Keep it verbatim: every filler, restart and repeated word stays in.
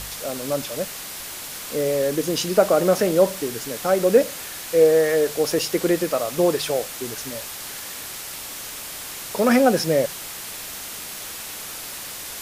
あのなんでしょうね、えー、別に知りたくありませんよっていうですね態度で、えー、こう接してくれてたらどうでしょうっていうですね、この辺がですね